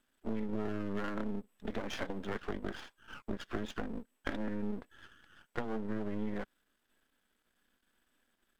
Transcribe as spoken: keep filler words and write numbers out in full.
we were um, negotiating directly with, with Spruce Spring, and they were really uh,